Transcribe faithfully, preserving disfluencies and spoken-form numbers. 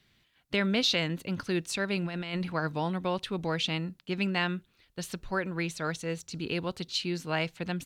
Their missions include serving women who are vulnerable to abortion, giving them the support and resources to be able to choose life for themselves